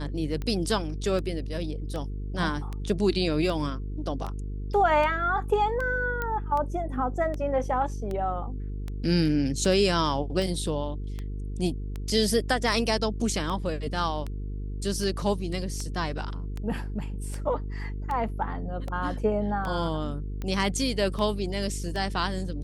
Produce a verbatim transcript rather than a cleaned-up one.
你的病状就会变得比较严重，那就不一定有用啊，你懂吧？对啊，天哪，好震好震惊的消息哦。嗯，所以啊，我跟你说，你就是大家应该都不想要回到就是 COVID 那个时代吧？没错，太烦了吧，天哪！哦，你还记得 COVID 那个时代发生什么